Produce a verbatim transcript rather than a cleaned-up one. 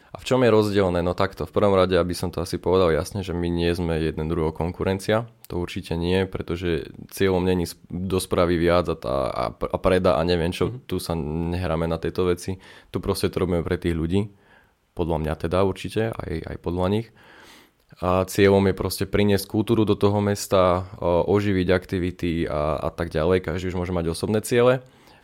A v čom je rozdielne? No takto, v prvom rade, aby som to asi povedal jasne, že my nie sme jeden druhého konkurencia, to určite nie, pretože cieľom není kto spraví viac a, tá, a, a predá a neviem čo, mm. tu sa nehráme na tieto veci, tu proste to robíme pre tých ľudí, podľa mňa teda určite, aj, aj podľa nich. A cieľom je proste priniesť kultúru do toho mesta, oživiť aktivity a, a tak ďalej, každý už môže mať osobné ciele.